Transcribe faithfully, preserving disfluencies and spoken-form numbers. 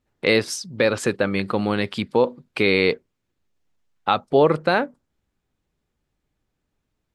es verse también como un equipo que aporta